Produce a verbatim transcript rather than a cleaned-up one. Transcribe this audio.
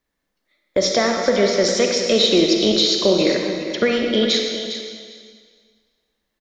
The staff produces six issues each school year, three each